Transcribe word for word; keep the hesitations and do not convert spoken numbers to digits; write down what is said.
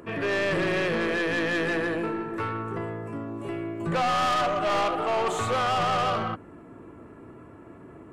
Cada cosa